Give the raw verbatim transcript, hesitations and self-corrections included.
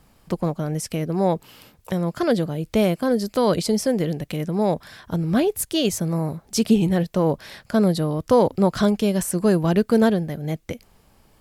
男の子なんですけれども、あの彼女がいて、彼女と一緒に住んでるんだけれども、あの毎月その時期になると彼女との関係がすごい悪くなるんだよねって